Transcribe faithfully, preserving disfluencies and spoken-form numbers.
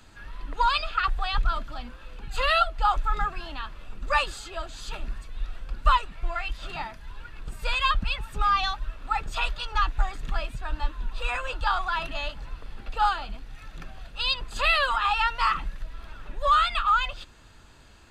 One, halfway up Oakland. Two, Gopher Marina. Ratio shift. Fight for it here. Sit up and smile. We're taking that first place from them. Here we go, Light eight. Good. In two, A M F. One on